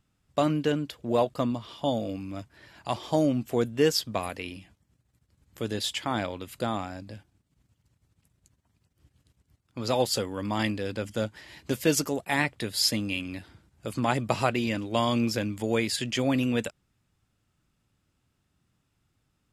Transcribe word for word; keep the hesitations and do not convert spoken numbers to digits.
abundant, welcome home, a home for this body, for this child of God. I was also reminded of the, the physical act of singing, of my body and lungs and voice joining with